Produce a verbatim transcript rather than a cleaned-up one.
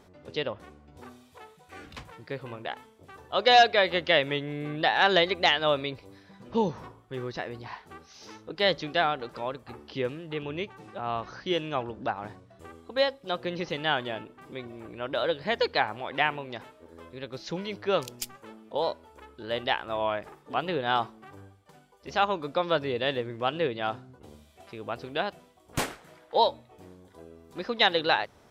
Ủa, chết rồi. Ok, không bằng đạn. Ok ok ok ok, mình đã lấy được đạn rồi, mình uh, mình vừa chạy về nhà. Ok, chúng ta đã có được cái kiếm demonic uh, khiên ngọc lục bảo này. Không biết nó cứ như thế nào nhỉ? Mình nó đỡ được hết tất cả mọi đam không nhỉ? Chúng ta có súng kim cương. Ồ, lên đạn rồi, bắn thử nào. Thì sao không có con vật gì ở đây để mình bắn thử nhỉ? Thì bắn xuống đất. Ồ, mình không nhặt được lại